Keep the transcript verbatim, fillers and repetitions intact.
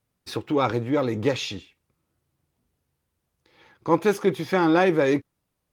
surtout à réduire les gâchis. Quand est-ce que tu fais un live avec